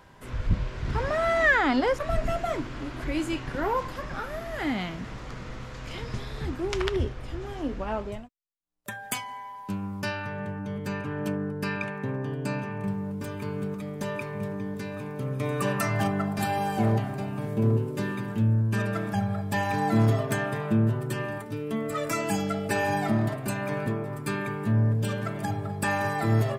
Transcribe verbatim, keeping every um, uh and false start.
Come on, let's come on, come on. You crazy girl, come on. Come on, go eat. Come on, you wild animal.